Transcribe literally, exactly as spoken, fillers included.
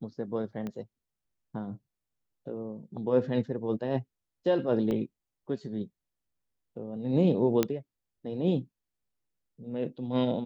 उससे बॉयफ्रेंड से। हाँ। तो बॉयफ्रेंड फिर बोलता है, चल पगली, कुछ भी। तो नहीं नहीं, वो बोलती है, नहीं नहीं, मैं तुम